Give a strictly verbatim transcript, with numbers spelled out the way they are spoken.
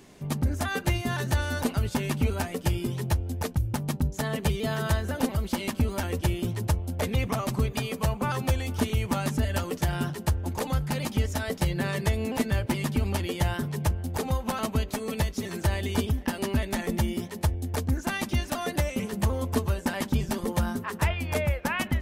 Sabiya zan amshe ki wake, Sabiya zan amshe ki wake. Ni ba kuɗi ba ba mulki ba sarauta, kuma karki sa tunanin na fiki murya, kuma ba batu na cin zali an hana ni. Zaki zo ne ko ku ba zaki zo ba?